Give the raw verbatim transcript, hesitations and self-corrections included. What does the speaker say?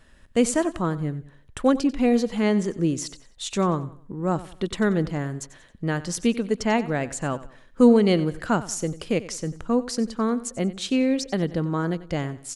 They set upon him twenty pairs of hands at least, strong, rough, determined hands, not to speak of the Tagrag's help, who went in with cuffs and kicks and pokes and taunts and cheers and a demonic dance.